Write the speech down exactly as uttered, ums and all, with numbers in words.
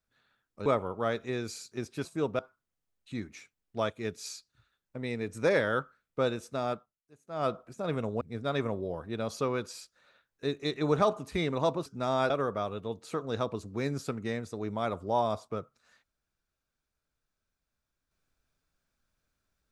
whoever, right, is is just feel bad, huge. Like it's, I mean, it's there, but it's not, it's not, it's not even a win. It's not even a war, you know. So it's, it, it would help the team. It'll help us not better about it. It'll certainly help us win some games that we might have lost, but